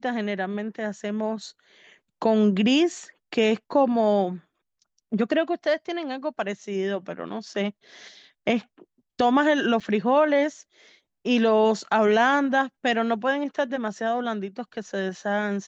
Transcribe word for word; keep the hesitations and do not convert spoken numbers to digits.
generalmente hacemos con gris, que es como, yo creo que ustedes tienen algo parecido, pero no sé. Es, tomas el- los frijoles y los ablandas, pero no pueden estar demasiado blanditos que se deshagan,